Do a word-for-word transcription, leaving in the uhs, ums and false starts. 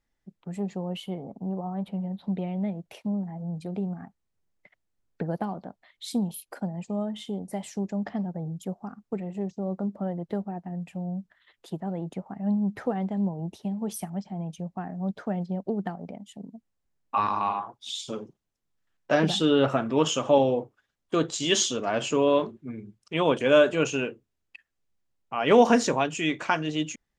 不是说是你完完全全从别人那里听来你就立马得到的，是你可能说是在书中看到的一句话，或者是说跟朋友的对话当中提到的一句话，然后你突然在某一天会想起来那句话，然后突然间悟到一点什么啊，是。但是很多时候，就即使来说，嗯，因为我觉得就是啊，因为我很喜欢去看这些剧